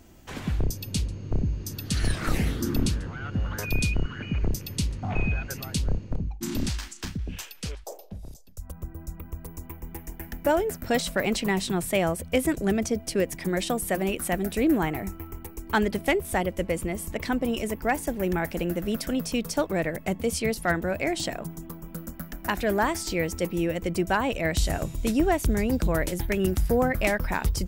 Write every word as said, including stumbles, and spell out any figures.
Boeing's push for international sales isn't limited to its commercial seven eighty-seven Dreamliner. On the defense side of the business, the company is aggressively marketing the V twenty-two tiltrotor at this year's Farnborough Air Show. After last year's debut at the Dubai Air Show, the U S Marine Corps is bringing four aircraft to